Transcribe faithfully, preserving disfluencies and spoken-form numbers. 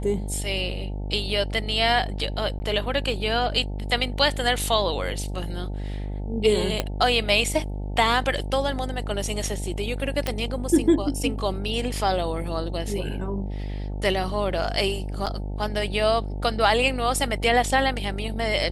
Sí, y yo tenía, yo, oh, te lo juro que yo, y también puedes tener followers, pues, ¿no? Ya. Eh, oye, me hice tan, pero todo el mundo me conocía en ese sitio. Yo creo que tenía como cinco, cinco mil followers o algo así. Wow. Te lo juro. Y cu- cuando yo, cuando alguien nuevo se metía a la sala, mis amigos me,